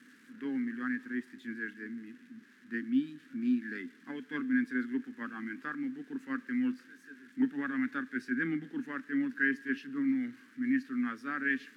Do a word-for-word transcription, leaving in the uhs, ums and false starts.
două milioane trei sute cincizeci de mii lei. Autor, bineînțeles, grupul parlamentar. Mă bucur foarte mult, grupul parlamentar P S D, mă bucur foarte mult că este și domnul ministru Nazare și